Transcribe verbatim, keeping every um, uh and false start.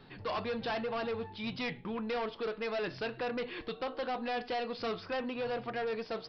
तो अभी हम चाहने वाले वो चीजें ढूंढने और उसको रखने वाले सर्कल में। तो तब तक आपने चैनल को सब्सक्राइब नहीं किया, अगर फटाफट सब्सक्राइब